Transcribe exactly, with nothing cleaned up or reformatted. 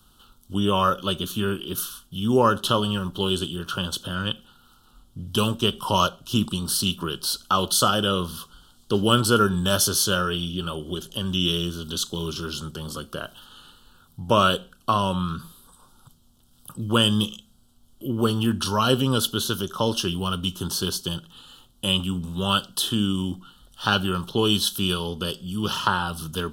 We are like, if you're, if you are telling your employees that you're transparent, don't get caught keeping secrets outside of the ones that are necessary, you know, with N D As and disclosures and things like that. But um, when when you're driving a specific culture, you want to be consistent, and you want to have your employees feel that you have their